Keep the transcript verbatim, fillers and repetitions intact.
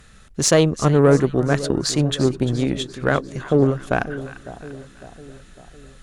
The same unerodable metal seemed to have been used throughout the whole affair.